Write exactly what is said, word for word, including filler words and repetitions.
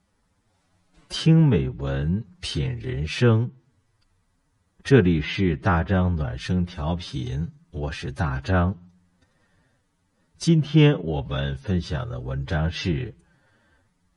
听美文，品人生。这里是大张暖声调频，我是大张。今天我们分享的文章是